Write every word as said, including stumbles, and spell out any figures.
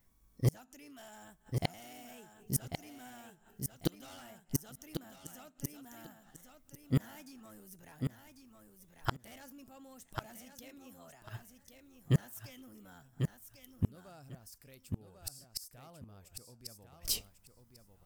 Zotrima, hej, Zotrima, tu dole, Zotrima, Zotrima, nájdi moju zbraň, nájdi moju zbraň. A teraz mi pomôž poraziť Temnihora, naskenuj ma, naskenuj ma. Nová hra Scratch Wars, stále máš čo objavovať.